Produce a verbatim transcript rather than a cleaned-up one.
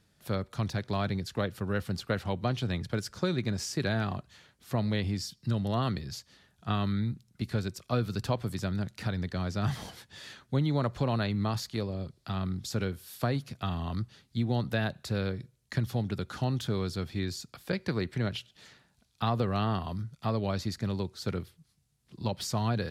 for contact lighting, it's great for reference, great for a whole bunch of things, but it's clearly going to sit out from where his normal arm is um, because it's over the top of his arm. I'm not cutting the guy's arm off. When you want to put on a muscular um, sort of fake arm, you want that to conform to the contours of his effectively pretty much other arm. Otherwise, he's going to look sort of lopsided.